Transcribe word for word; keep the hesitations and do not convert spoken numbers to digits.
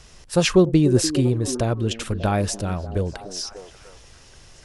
Such will be the scheme established for diastyle buildings.